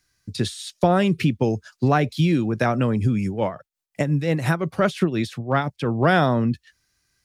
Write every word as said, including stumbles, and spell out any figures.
to find people like you without knowing who you are. And then have a press release wrapped around